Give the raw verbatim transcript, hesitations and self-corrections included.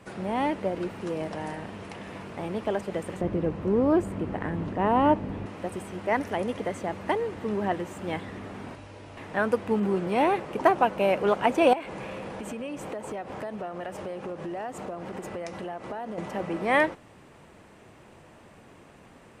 dari Viera. Nah, ini kalau sudah selesai direbus, kita angkat, kita sisihkan. Setelah ini kita siapkan bumbu halusnya. Nah, untuk bumbunya kita pakai ulek aja ya. Di sini kita siapkan bawang merah sebanyak dua belas, bawang putih sebanyak delapan, dan cabenya